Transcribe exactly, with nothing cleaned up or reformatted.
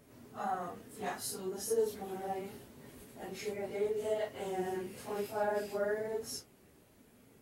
Um, yeah, so this is my entry I did get, and twenty-five words.